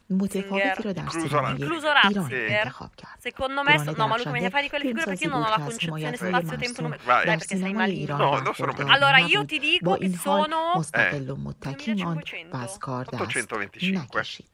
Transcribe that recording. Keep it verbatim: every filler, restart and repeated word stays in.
موسیقی رو در سینمای ایران انتخاب کرد. Secondo me, no, ma lui come fai di quelle figure perché io non ho la concezione spazio-tempo numerico. Dai, perché sei malino. No, non sono malino. Allora io ti dico che sono millecinquecento. ottocentoventicinque.